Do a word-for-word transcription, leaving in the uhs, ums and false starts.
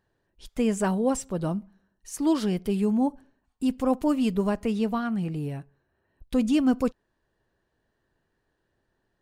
йти за Господом, служити Йому і проповідувати Євангеліє. Тоді ми почнемо